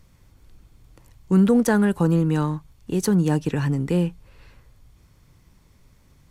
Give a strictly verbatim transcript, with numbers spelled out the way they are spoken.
운동장을 거닐며 예전 이야기를 하는데